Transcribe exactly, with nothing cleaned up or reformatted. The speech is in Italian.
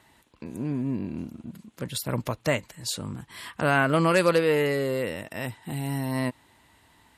Mm, voglio stare un po' attenta, insomma. Allora, l'onorevole eh, eh,